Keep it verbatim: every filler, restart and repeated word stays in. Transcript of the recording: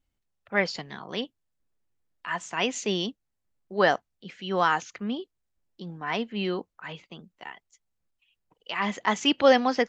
Personally, as I see, well, if you ask me, in my view, I think that. As, así podemos